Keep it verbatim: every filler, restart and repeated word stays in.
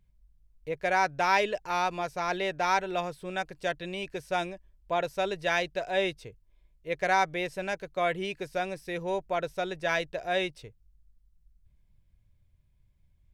एकरा दालि आ मसालेदार लहसुनक चटनीक सङ्ग परसल जाइत अछि, एकरा बेसनक कढ़ीक सङ्ग सेहो परसल जाइत अछि।